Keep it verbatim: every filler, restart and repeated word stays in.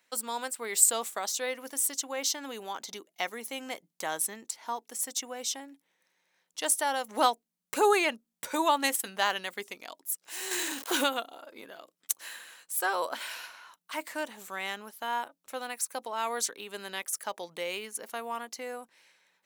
Those moments where you're so frustrated with a situation that we want to do everything that doesn't help the situation. Just out of, well, pooey and poo on this and that and everything else. You know. So, I could have ran with that for the next couple hours or even the next couple days if I wanted to.